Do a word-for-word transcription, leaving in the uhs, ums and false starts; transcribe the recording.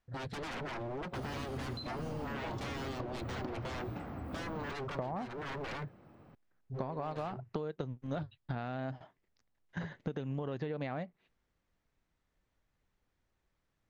Và cho bạn làm lúc mà em đang trong cho người ta người ta em có có có có tôi từng nữa à, tôi từng mua đồ chơi cho mèo ấy.